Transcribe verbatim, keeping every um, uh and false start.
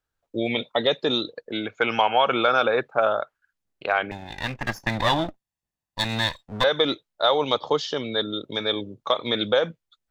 ومن الحاجات ال- اللي في المعمار اللي انا لقيتها يعني انترستنج قوي، ان باب ال- اول ما تخش من ال من ال من الباب